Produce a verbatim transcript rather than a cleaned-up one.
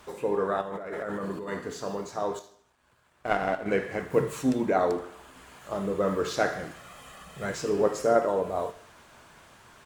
float around. I, I remember going to someone's house uh, and they had put food out on November second. And I said, well, what's that all about?